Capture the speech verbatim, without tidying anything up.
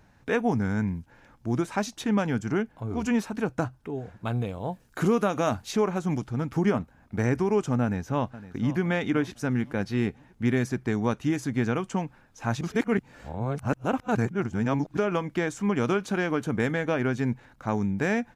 빼고는 모두 사십칠만여 주를 어휴, 꾸준히 사들였다. 또 맞네요. 그러다가 시월 하순부터는 돌연 매도로 전환해서 이듬해 일월 십삼일까지 미래에셋대우와 디에스 계좌로 총 사십칠 개를 어. 넘게 이십팔 차례에 걸쳐 매매가 이뤄진 가운데